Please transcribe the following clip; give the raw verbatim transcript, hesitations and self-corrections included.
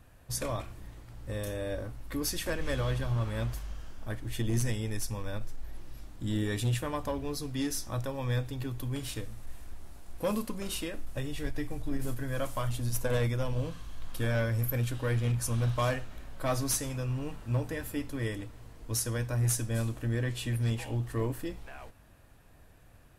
sei lá, é, o que vocês tiverem melhor de armamento, utilizem aí nesse momento. E a gente vai matar alguns zumbis até o momento em que o tubo encher. Quando o tubo encher, a gente vai ter concluído a primeira parte do easter egg da Moon, que é referente ao Cryogenic Slumber Party. Caso você ainda não, não tenha feito ele, você vai estar recebendo o primeiro achievement ou trophy.